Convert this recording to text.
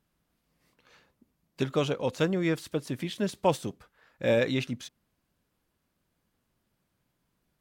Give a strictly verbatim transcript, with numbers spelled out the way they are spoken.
Tylko że ocenił je w specyficzny sposób. Jeśli